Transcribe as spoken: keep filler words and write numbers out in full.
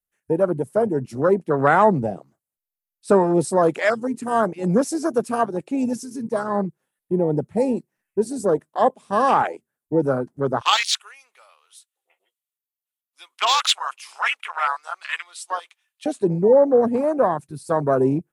they'd have a defender draped around them. So it was like every time, and this is at the top of the key. This isn't down, you know, in the paint. This is like up high where the where the high screen goes. The blocks were draped around them, and it was like just a normal handoff to somebody